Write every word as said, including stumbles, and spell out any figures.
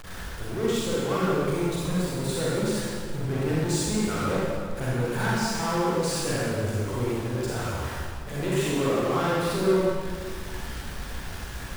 I wish that one of the king's principal servants would begin to speak on it and would ask how it was said of the queen in the tower. And if she were alive still,